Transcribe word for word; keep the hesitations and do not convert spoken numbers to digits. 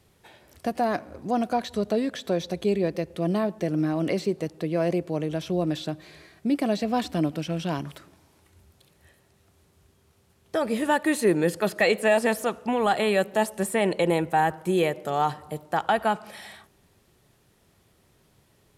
Tätä vuonna kaksituhattayksitoista kirjoitettua näytelmää on esitetty jo eri puolilla Suomessa. Minkälaisen vastaanoton se on saanut? Tämä onkin hyvä kysymys, koska itse asiassa mulla ei ole tästä sen enempää tietoa, että aika